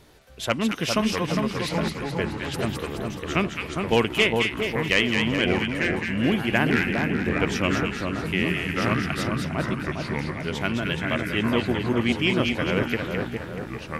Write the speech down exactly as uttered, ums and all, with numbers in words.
Sabemos que son, son, son, son, son, son. ¿Por qué? Porque hay un número muy grande de personas que son asintomáticas. Entonces andan esparciendo cucurbitinos cada vez que